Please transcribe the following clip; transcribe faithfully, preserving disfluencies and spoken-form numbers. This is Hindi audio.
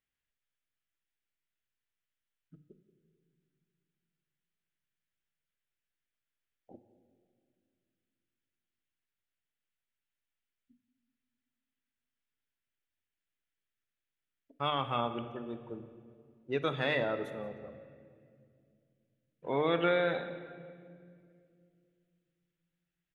हाँ हाँ, बिल्कुल बिल्कुल। ये तो है यार उसमें मतलब। और